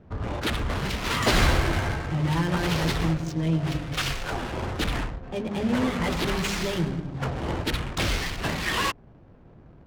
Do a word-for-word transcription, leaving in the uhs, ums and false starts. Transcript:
An ally has been slain. An enemy has been slain.